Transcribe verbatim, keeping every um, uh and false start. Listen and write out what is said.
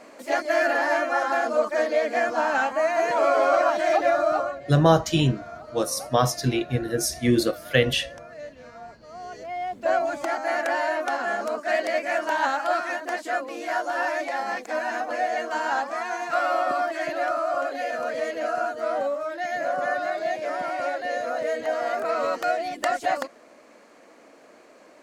Lamartine was masterly in his use of French.